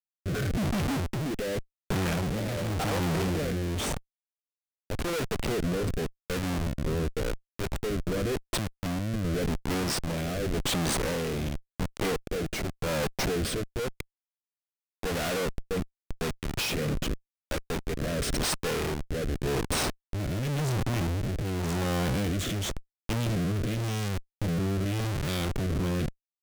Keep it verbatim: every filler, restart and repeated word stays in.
Yeah. I feel like the kid knows it. If they want it to be what it is now, which is a uh, tracer book, then I don't think they can change it. I think it has to stay what it is. I think this is fine, because uh, it's just any, any movie, uh, like